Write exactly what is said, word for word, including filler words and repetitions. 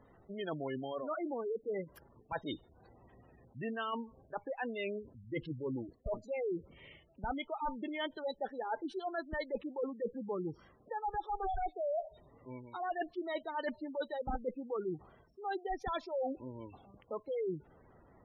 mina moy moro no imo ete pati dinam dapat aneng deki bolu okay nami ko Adrian to etakya ati siya mas na deki bolu deki bolu dama ba ko ba ete ala dem kinay ka dem kimbo tay ba deki bolu no de sa show okay